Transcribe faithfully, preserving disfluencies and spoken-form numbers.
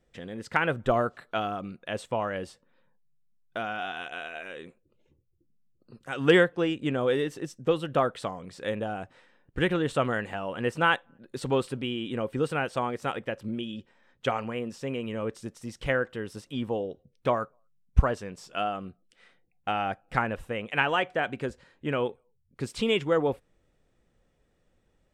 and it's kind of dark um, as far as uh, lyrically, you know, it's it's those are dark songs, and uh, particularly Somewhere in Hell. And it's not supposed to be, you know, if you listen to that song, it's not like that's me, John Wayne, singing. You know, it's it's these characters, this evil, dark presence um, uh, kind of thing. And I like that because, you know, because Teenage Werewolf